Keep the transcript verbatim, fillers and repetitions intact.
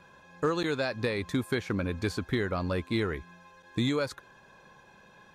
Earlier that day, two fishermen had disappeared on Lake Erie. The U S